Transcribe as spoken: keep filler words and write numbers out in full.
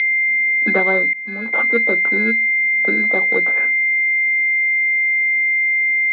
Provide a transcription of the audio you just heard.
Давай мультики, какие ты захочешь.